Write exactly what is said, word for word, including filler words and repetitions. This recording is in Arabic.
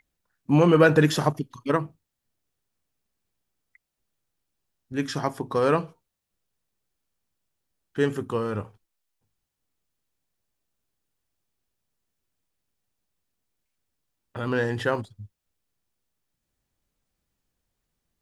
المهم بقى، انت ليك صحاب في القاهره؟ ليك صحاب في القاهره؟ فين في القاهره؟ انا من عين شمس.